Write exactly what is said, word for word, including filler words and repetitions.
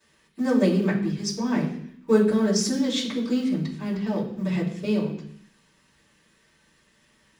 and the lady might be his wife, who had gone as soon as she could leave him to find help, but had failed.